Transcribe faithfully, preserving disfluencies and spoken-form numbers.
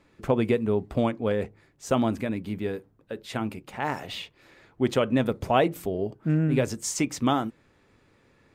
Probably getting to a point where someone's going to give you a chunk of cash, which I'd never played for. Mm. He goes, it's six months.